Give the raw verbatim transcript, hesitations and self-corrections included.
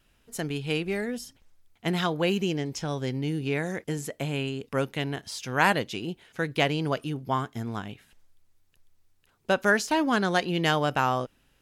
and behaviors, and how waiting until the new year is a broken strategy for getting what you want in life. But first, I want to let you know about